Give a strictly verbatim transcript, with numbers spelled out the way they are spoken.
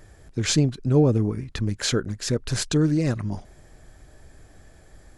There seemed no other way to make certain except to stir the animal.